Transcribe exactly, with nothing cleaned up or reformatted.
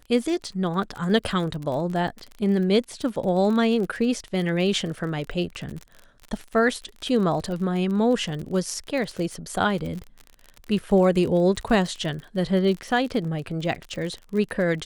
Is it not unaccountable that, in the midst of all my increased veneration for my patron, the first tumult of my emotion was scarcely subsided, before the old question that had excited my conjectures recurred